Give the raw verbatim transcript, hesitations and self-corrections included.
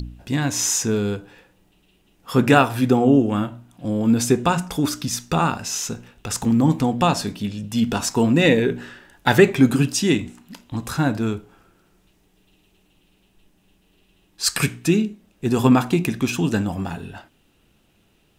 bien ce regard vu d'en haut, hein, on ne sait pas trop ce qui se passe, parce qu'on n'entend pas ce qu'il dit, parce qu'on est avec le grutier, en train de scruter et de remarquer quelque chose d'anormal.